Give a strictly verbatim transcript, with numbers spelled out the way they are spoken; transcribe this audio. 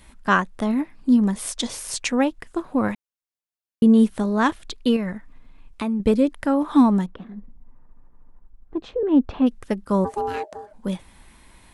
Got there, you must just strike the horse beneath the left ear and bid it go home again. But you may take the golden apple with